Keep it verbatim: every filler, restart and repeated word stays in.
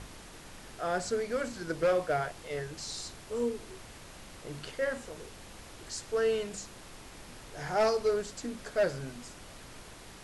Uh, so he goes to the bell guy and slowly and carefully explains how those two cousins